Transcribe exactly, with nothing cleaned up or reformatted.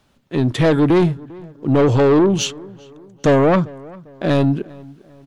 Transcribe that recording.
integrity, no holes, thorough, and